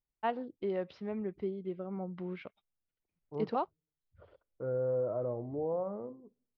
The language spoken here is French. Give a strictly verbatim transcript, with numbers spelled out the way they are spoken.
Et euh, puis même le pays, il est vraiment beau, genre. Et Ok. toi? Euh, alors moi,